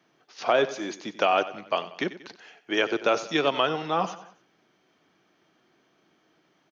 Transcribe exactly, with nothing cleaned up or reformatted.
Falls es die Datenbank gibt, wäre das Ihrer Meinung nach